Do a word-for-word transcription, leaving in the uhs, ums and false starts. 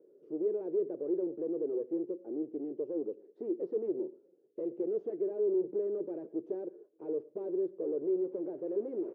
subiera la dieta por ir a un pleno de novecientos a mil quinientos euros. Sí, ese mismo, el que no se ha quedado en un pleno para escuchar a los padres con los niños con cáncer, el mismo.